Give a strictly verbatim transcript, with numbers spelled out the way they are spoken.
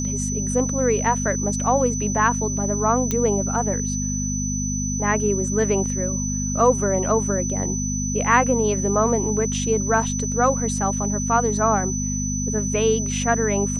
his exemplary effort must always be baffled by the wrongdoing of others. Maggie was living through, over and over again, the agony of the moment in which she had rushed to throw herself on her father's arm, with a vague, shuddering